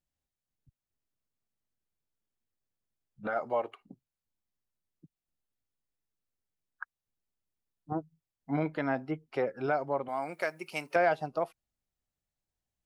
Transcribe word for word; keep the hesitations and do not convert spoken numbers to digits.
لا برضو. ممكن اديك، لا برضو ممكن اديك هنتاي عشان توفر.